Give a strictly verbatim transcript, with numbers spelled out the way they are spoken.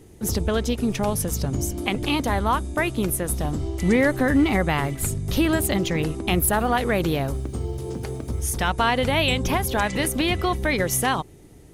stability control systems, an anti-lock braking system, rear curtain airbags, keyless entry, and satellite radio. Stop by today and test drive this vehicle for yourself.